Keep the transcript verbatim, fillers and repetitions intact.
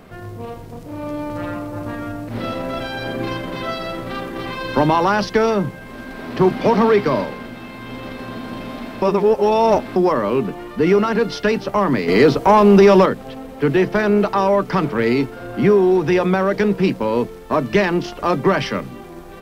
From Alaska to Puerto Rico. For the world, the United States Army is on the alert to defend our country, you, the American people, against aggression.